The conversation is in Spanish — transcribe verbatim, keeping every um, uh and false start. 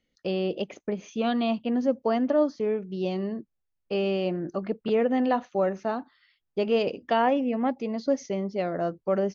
eh, expresiones que no se pueden traducir bien, em, o que pierden la fuerza, ya que cada idioma tiene su esencia, ¿verdad? Por